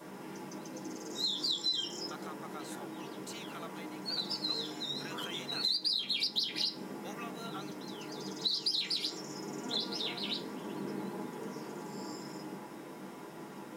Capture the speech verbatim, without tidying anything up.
आखा फाखा सम थि खालामनायनि गोनांथिखौ रोखायै नारसिनदों। अब्लाबो आं